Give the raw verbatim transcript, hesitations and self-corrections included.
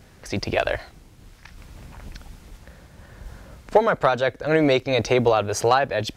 together. For my project, I'm going to be making a table out of this live edge